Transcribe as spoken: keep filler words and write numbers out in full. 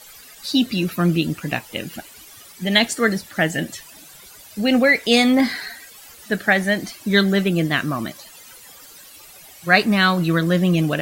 keep you from being productive. The next word is present. When we're in the present, you're living in that moment. Right now, you are living in whatever